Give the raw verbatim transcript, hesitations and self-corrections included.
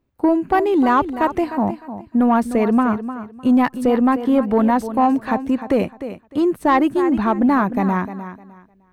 Company ᱞᱟᱵᱷ ᱠᱟᱛᱮ ᱦᱚᱸ ᱱᱚᱣᱟ ᱥᱮᱨᱢᱟ ᱤᱧᱟᱹᱜ ᱥᱮᱨᱢᱟᱠᱤᱭᱟᱹ ᱵᱳᱱᱟᱥ ᱠᱚᱢ ᱠᱷᱟᱹᱛᱤᱨ ᱛᱮ ᱤᱧ ᱥᱟᱹᱨᱤᱜᱤᱧ ᱵᱷᱟᱵᱽᱱᱟ ᱟᱠᱟᱱᱟ ᱾